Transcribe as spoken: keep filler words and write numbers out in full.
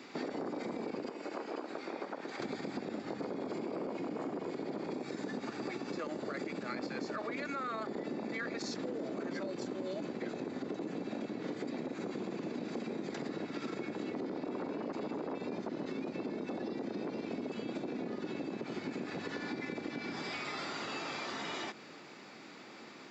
We don't recognize this. Are we in the near his school, his old school? Yeah.